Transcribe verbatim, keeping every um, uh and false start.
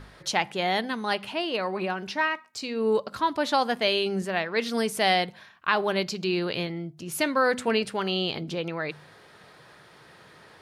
check in. I'm like, hey, are we on track to accomplish all the things that I originally said I wanted to do in December twenty twenty and January?